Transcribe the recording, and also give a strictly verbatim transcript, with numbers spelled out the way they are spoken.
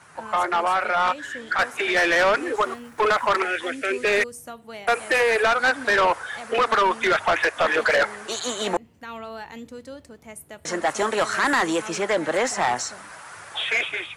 Navarra, Castilla y León. Y bueno, unas jornadas bastante, bastante largas, pero muy productivas para el sector, yo creo. Y, y, y... presentación riojana, diecisiete empresas. Sí, sí,